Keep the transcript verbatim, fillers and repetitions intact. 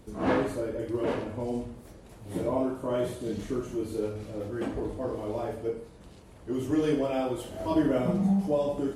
I, I grew up in a home that honored Christ, and church was a, a very important part of my life. But it was really when I was probably around twelve,